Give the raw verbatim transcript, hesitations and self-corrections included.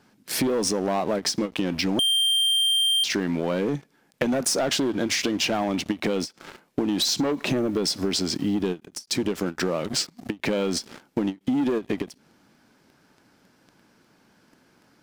feels a lot like smoking a joint in an extreme way. And that's actually an interesting challenge, because when you smoke cannabis versus eat it, it's two different drugs. Because when you eat it, it gets